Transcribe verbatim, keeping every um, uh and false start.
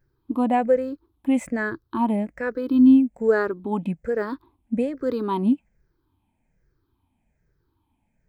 ग'दावरी, कृष्णा आरो कावेरीनि गुवार ब द्वीपफोरा बे बोरिमानि।